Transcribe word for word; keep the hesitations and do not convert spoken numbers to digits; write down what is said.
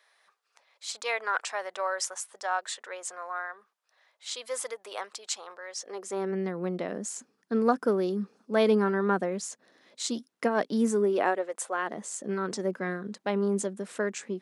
She dared not try the doors lest the dog should raise an alarm. She visited the empty chambers and examined their windows, and luckily, lighting on her mother's, she got easily out of its lattice and onto the ground by means of the fir tree